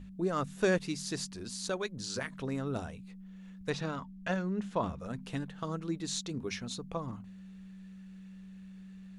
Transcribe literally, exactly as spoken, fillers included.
We are thirty sisters so exactly alike that our own father cannot hardly distinguish us apart.